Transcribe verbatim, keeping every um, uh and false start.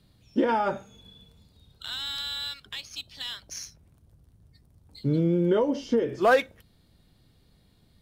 Yeah. Um, I see plants. No shit. Like.